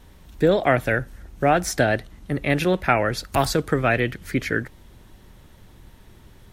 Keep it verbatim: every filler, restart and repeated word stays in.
Bill Arthur, Rod Studd, and Angela Powers also provided featured.